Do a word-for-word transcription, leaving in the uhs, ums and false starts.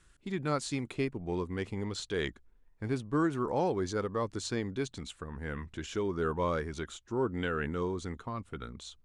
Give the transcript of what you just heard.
He did not seem capable of making a mistake, and his birds were always at about the same distance from him to show thereby his extraordinary nose and confidence.